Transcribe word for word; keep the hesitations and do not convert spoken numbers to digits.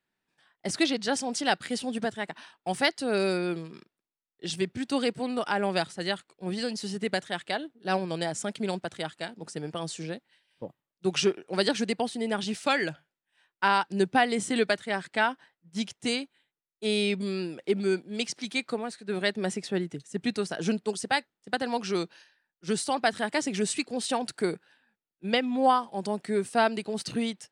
Est-ce que j'ai déjà senti la pression du patriarcat? En fait, euh, je vais plutôt répondre à l'envers. C'est-à-dire qu'on vit dans une société patriarcale. Là, on en est à cinq mille ans de patriarcat, donc c'est même pas un sujet. Bon. Donc, je, on va dire que je dépense une énergie folle à ne pas laisser le patriarcat dicter et, et me, m'expliquer comment est-ce que devrait être ma sexualité. C'est plutôt ça. Je, donc, c'est pas, c'est pas tellement que je, je sens le patriarcat, c'est que je suis consciente que même moi, en tant que femme déconstruite,